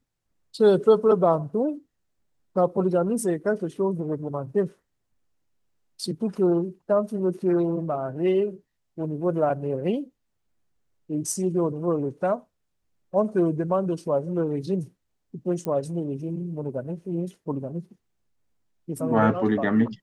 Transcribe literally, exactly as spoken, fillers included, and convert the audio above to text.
Chez le peuple bantou, la polygamie, c'est quelque chose de réglementé. Surtout que quand tu veux te marier au niveau de la mairie, et ici au niveau de l'État, on te demande de choisir le régime. Tu peux choisir le régime monogamique ou polygamique. Et ça ne Ouais, dérange pas. polygamique.